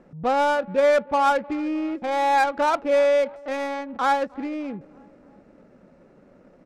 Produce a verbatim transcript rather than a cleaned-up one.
Birthday parties have cupcakes and ice cream.